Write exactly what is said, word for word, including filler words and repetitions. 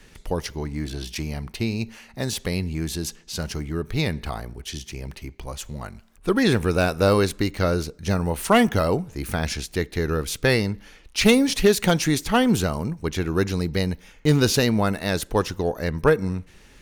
Portugal uses G M T, and Spain uses Central European Time, which is G M T plus one. The reason for that, though, is because General Franco, the fascist dictator of Spain, changed his country's time zone, which had originally been in the same one as Portugal and Britain,